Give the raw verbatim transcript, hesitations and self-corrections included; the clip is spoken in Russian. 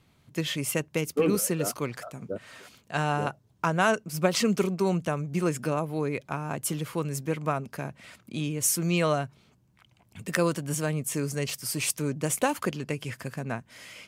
ты шестьдесят пять плюс ну, да, или да, сколько да, там. Да, а, да. Она с большим трудом там билась головой о телефоны Сбербанка и сумела до кого-то дозвониться и узнать, что существует доставка для таких, как она.